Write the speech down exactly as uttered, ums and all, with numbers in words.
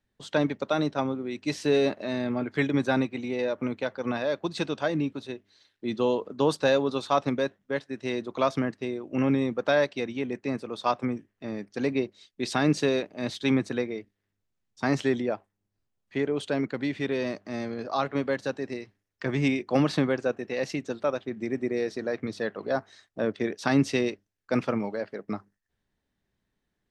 उस टाइम पे पता नहीं था मुझे भी किस अ, मतलब फील्ड में जाने के लिए अपने को क्या करना है, खुद से तो था ही नहीं कुछ। ये जो दोस्त है वो जो साथ में बैठ बैठते थे, जो क्लासमेट थे, उन्होंने बताया कि यार ये लेते हैं, चलो साथ में अ, चले गए। फिर साइंस स्ट्रीम में चले गए, साइंस ले लिया। फिर उस टाइम कभी फिर आर्ट में बैठ जाते थे, कभी कॉमर्स में बैठ जाते थे, ऐसे ही चलता था। फिर धीरे धीरे ऐसे लाइफ में सेट हो गया। अ, फिर साइंस से कंफर्म हो गया फिर अपना।